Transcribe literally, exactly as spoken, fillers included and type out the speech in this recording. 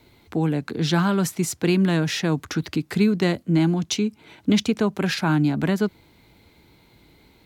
Poleg žalosti spremljajo še občutki krivde, nemoči, nešteta vprašanja brez odgovora.